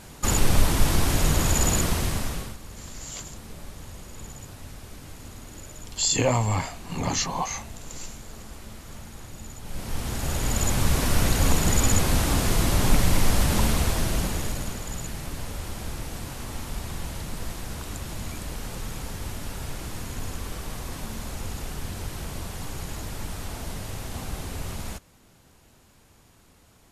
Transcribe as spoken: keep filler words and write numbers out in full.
Сява мажор.